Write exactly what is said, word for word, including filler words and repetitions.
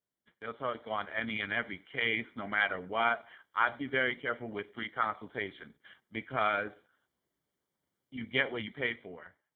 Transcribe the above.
They'll talk on any and every case, no matter what. I'd be very careful with free consultation because you get what you pay for.